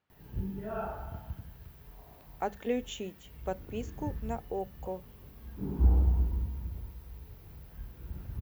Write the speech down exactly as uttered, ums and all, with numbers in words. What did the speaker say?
отключить подписку на окко